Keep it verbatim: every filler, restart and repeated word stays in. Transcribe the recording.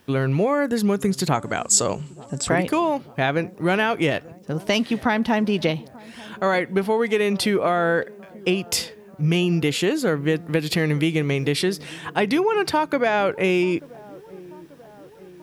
learn more, there's more things to talk about. So that's right. Cool. Haven't run out yet. So thank you, Primetime D J. All right. Before we get into our eight main dishes, or ve- vegetarian and vegan main dishes, I do want to talk about a